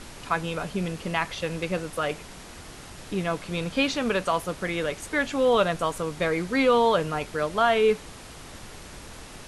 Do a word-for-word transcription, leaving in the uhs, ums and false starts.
talking about human connection, because it's like, you know, communication, but it's also pretty like spiritual, and it's also very real and like real life.